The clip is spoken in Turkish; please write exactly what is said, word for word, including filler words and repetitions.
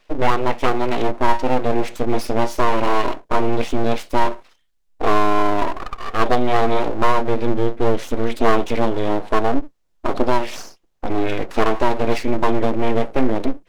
bir anda kendini imparatora dönüştürmesi vesaire. Onun dışında işte ee, adam yani bayağı bildiğin büyük bir uyuşturucu taciri oluyor falan. O kadar hani karakter gelişimini ben görmeyi beklemiyordum.